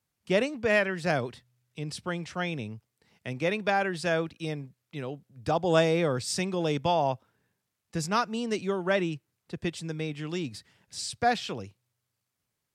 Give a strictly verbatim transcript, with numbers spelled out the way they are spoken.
getting batters out in spring training and getting batters out in, you know, double A or single A ball does not mean that you're ready to pitch in the major leagues, especially